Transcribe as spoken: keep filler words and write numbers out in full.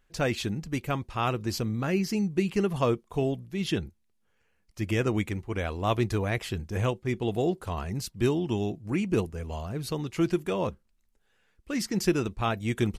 To become part of this amazing beacon of hope called Vision. Together we can put our love into action to help people of all kinds build or rebuild their lives on the truth of God. Please consider the part you can play